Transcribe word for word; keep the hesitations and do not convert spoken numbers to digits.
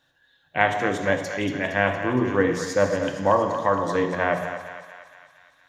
Astros, Mets, eight and a half. Brewers, Rays, seven. Marlins, Cardinals, eight and a half.